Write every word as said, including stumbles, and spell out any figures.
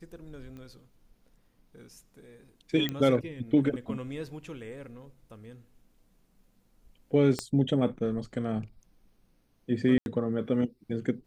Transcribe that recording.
sí termina siendo eso. Este, sí, además claro. de que en, ¿Tú qué? en economía es mucho leer, ¿no? También. Pues mucha mata, más que nada. Y sí, economía también tienes que